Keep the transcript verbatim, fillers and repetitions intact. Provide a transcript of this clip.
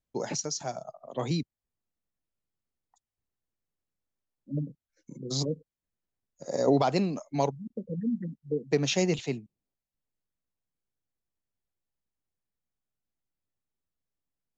واحساسها رهيب. بالظبط. آه، وبعدين مربوطه كمان ب- بمشاهد الفيلم.